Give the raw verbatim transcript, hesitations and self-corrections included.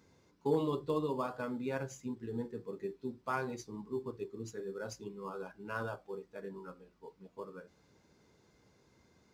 ¿Cómo todo va a cambiar simplemente porque tú pagues un brujo, te cruces de brazos y no hagas nada por estar en una mejor, mejor versión?